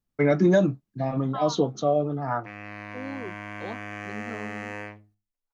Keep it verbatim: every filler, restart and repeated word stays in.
Mình là tư nhân là mình Ờ. outsource cho ngân hàng. Ừ, ủa, bình thường